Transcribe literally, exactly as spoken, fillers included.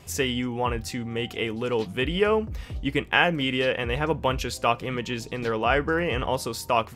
say you wanted to make a little video, you can add media, and they have a bunch of stock images in their library and also stock